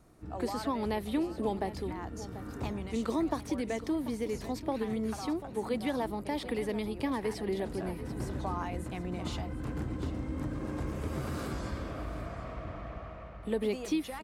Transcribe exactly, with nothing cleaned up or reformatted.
que ce soit en avion ou en bateau. Une grande partie des bateaux visaient les transports de munitions pour réduire l'avantage que les Américains avaient sur les Japonais. L'objectif